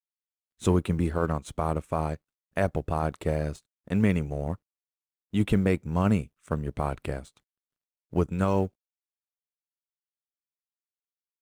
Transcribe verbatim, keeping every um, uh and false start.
so it can be heard on Spotify, Apple Podcasts, and many more. You can make money from your podcast with no